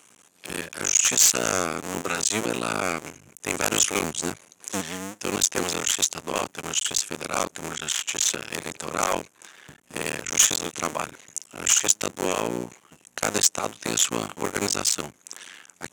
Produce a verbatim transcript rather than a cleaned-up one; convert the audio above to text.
É, a justiça no Brasil, ela tem vários ramos, né? Uhum. Então nós temos a justiça estadual, temos a justiça federal, temos a justiça eleitoral, é, justiça do trabalho. A justiça estadual, cada estado tem a sua organização. Aqui